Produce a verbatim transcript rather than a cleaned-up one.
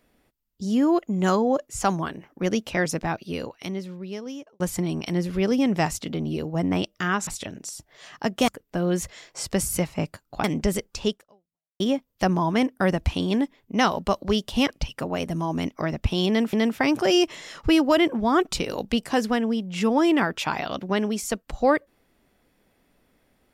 you know someone really cares about you and is really listening and is really invested in you when they ask questions. Again, those specific questions. Does it take away the moment or the pain? No, but we can't take away the moment or the pain. And, and frankly, we wouldn't want to, because when we join our child, when we support